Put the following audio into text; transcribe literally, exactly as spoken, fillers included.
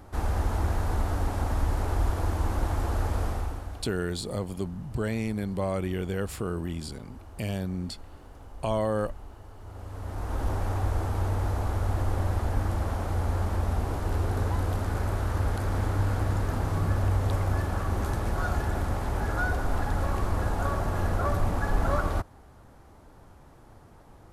Of the brain and body are there for a reason, and our